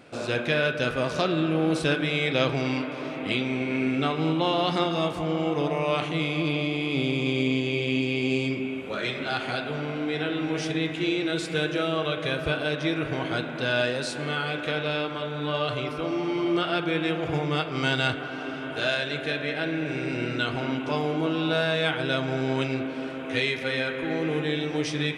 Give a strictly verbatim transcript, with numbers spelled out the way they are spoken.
الزكاة فخلوا سبيلهم إن الله غفور رحيم وإن أحد من المشركين استجارك فأجره حتى يسمع كلام الله ثم أبلغه مأمنه ذلك بأنهم قوم لا يعلمون كيف يكون للمشرك